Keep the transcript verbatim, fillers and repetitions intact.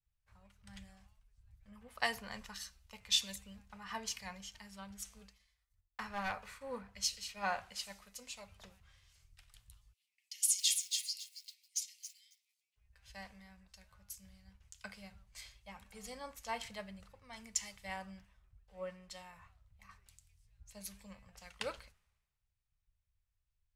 auf meine, meine Hufeisen einfach weggeschmissen. Aber habe ich gar nicht, also alles gut. Aber puh, ich, ich, war, ich war kurz im Schock, du. Das sieht schon gefällt mir mit der kurzen Mähne. Okay, ja, wir sehen uns gleich wieder, wenn die Gruppen eingeteilt werden und äh, ja, versuchen unser Glück.